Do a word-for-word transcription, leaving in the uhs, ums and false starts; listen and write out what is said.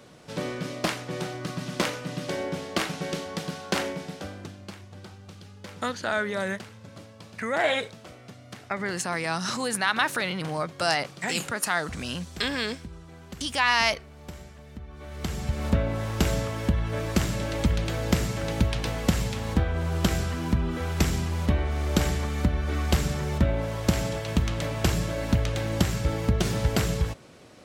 I'm sorry, y'all. Great. I'm really sorry, y'all. Who is not my friend anymore, but hey. It perturbed me. Mm-hmm. He got...